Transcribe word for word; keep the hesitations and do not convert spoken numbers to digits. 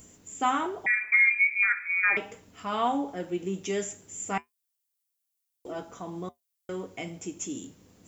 Some like how a religious site is a commercial entity.